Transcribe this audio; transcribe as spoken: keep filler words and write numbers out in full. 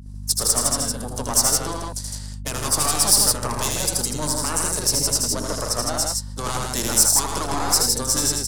las personas en el punto más alto. Pero no solo eso, sino en promedio estuvimos más de trescientas cincuenta personas durante las cuatro horas. Entonces,